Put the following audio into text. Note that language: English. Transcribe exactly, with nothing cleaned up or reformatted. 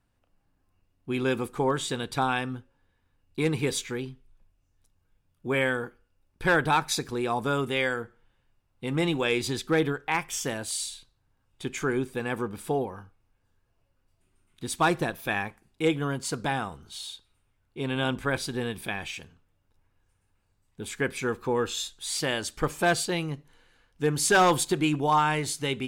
We live, of course, in a time in history where, paradoxically, although there in many ways is greater access to truth than ever before, despite that fact, ignorance abounds in an unprecedented fashion. The scripture, of course, says, professing themselves to be wise, they